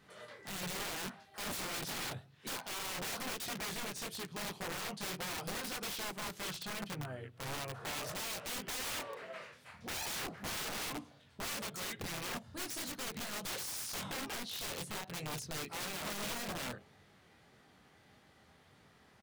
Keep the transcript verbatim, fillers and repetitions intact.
Welcome to Busy, the Tipsy Political Roundtable. Who's at the show for the first time tonight? For a round of applause. We have a great panel. We have such a great panel. There's so much shit is happening this week. I know.